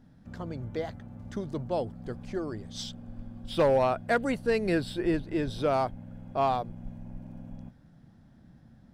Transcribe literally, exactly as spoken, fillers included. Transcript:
coming back to the boat. They're curious. So uh, everything is, is, is uh, uh,